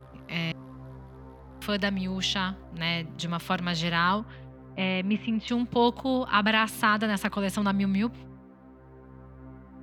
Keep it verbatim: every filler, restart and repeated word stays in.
fã da Miúcha, né, de uma forma geral, é, me senti um pouco abraçada nessa coleção da Miu Miu,